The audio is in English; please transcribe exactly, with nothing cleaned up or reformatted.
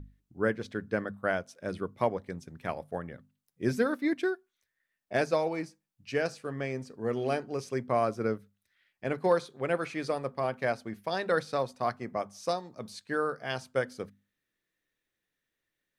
registered Democrats as Republicans in California. Is there a future? As always, Jess remains relentlessly positive. And of course, whenever she's on the podcast, we find ourselves talking about some obscure aspects of